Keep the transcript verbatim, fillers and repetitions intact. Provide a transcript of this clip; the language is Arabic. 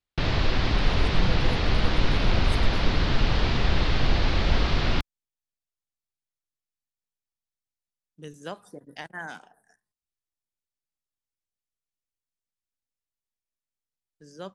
بالضبط، يعني أنا بالضبط.